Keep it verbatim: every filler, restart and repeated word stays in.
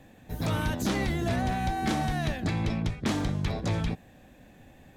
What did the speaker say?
facile.